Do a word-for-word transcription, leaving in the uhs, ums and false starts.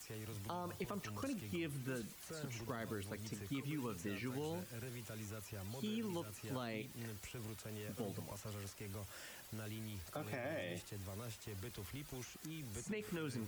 Um, if I'm trying to give the subscribers, like to give you a visual, he looked like Voldemort. Okay. Snake Nose and